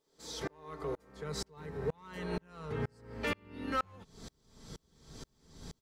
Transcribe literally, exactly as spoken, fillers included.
sparkle just like wine does. No.